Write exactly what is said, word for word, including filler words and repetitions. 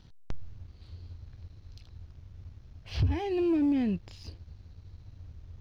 файный момент